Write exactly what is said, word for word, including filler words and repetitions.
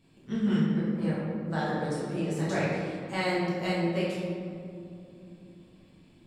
Mhm. r you know, lather, rinse, repeat, essentially, Right. and and they can